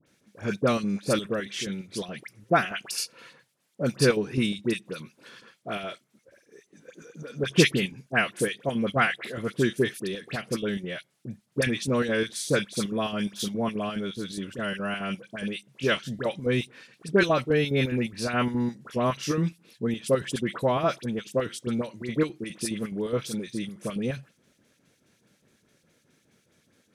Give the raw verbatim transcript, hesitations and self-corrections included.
had done celebrations like that until he did them. Uh, the, the chicken outfit on the back of a two fifty at Catalunya. Denis Noyer said some lines, some one-liners as he was going around, and it just got me. It's a bit like being in an exam classroom when you're supposed to be quiet and you're supposed to not giggle. It's even worse and it's even funnier.